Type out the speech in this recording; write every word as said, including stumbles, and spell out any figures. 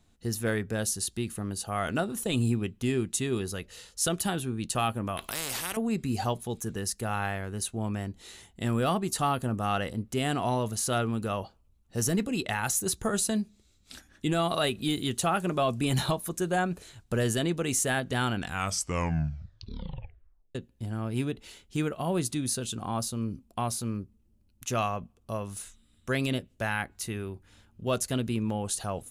his very best to speak from his heart. Another thing he would do too is like sometimes we'd be talking about, hey, how do we be helpful to this guy or this woman? And we all be talking about it, and Dan all of a sudden would go, has anybody asked this person? You know, like you're talking about being helpful to them, but has anybody sat down and asked them? You know, he would he would always do such an awesome, awesome job of bringing it back to what's going to be most helpful.